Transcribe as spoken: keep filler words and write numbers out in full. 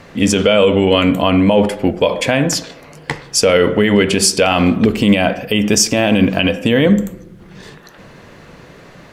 is available on, on multiple blockchains. So we were just um, looking at Etherscan and, and Ethereum.